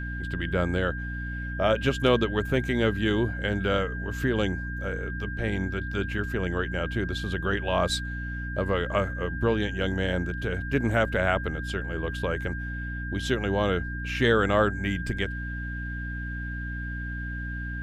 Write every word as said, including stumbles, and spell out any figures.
things to be done there. Uh, just know that we're thinking of you, and uh, we're feeling uh, the pain that, that you're feeling right now, too. This is a great loss of a, a, a brilliant young man that uh, didn't have to happen, it certainly looks like. And we certainly want to share in our need to get